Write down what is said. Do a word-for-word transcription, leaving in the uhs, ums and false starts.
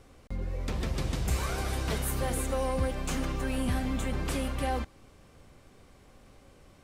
Let's fast forward to three hundred, take out